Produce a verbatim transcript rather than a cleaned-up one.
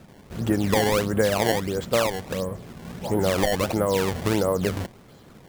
getting better every day. I want to be a star, so, you know, no, that's no, you know, different.